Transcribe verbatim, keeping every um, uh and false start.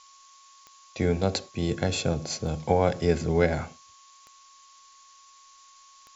Do not be anxious, all is well.